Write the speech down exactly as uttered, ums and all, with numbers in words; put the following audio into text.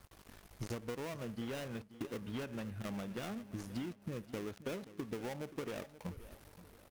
Заборона діяльності об'єднань громадян здійснюється лише в судовому порядку.